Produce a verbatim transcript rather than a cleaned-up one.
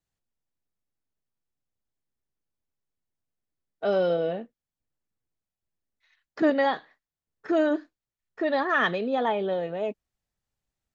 เออคือเนื้อคือคือเนื้อหาไม่มีอะไรเลยเว้ย